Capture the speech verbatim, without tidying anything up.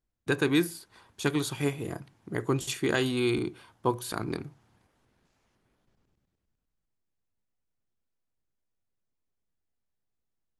داتابيز بشكل صحيح، يعني ما يكونش فيه اي بوكس عندنا.